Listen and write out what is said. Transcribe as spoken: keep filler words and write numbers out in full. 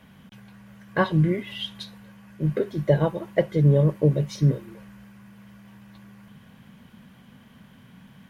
Arbuste ou petit arbre atteignant au maximum.